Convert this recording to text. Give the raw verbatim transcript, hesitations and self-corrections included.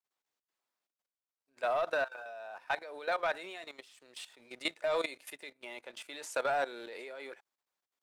لا ده حاجة، ولا وبعدين يعني مش مش جديد قوي في تك- يعني كانش فيه لسه بقى ال إيه آي